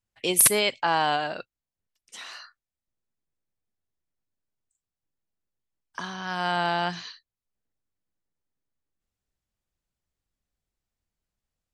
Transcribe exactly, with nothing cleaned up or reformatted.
Is it uh uh